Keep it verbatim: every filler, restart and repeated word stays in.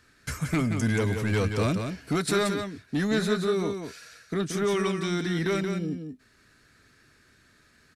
언론들이라고 불렸던 그것처럼 미국에서도 그런 주류 언론들이 이런